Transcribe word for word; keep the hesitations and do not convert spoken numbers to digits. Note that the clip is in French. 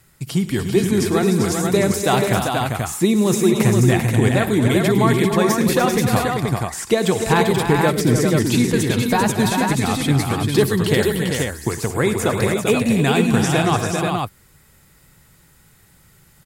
Keep your business running with Stamps dot com. Seamlessly connect with every major marketplace and shopping cart. Schedule package pickups and see your cheapest and fastest shipping options from different carriers with rates up to eighty-nine percent off.